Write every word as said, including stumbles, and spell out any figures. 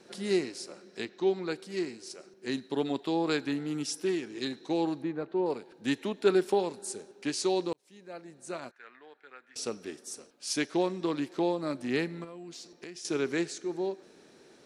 Chiesa e con la Chiesa, è il promotore dei ministeri, è il coordinatore di tutte le forze che sono finalizzate all'opera di salvezza. Secondo l'icona di Emmaus, essere vescovo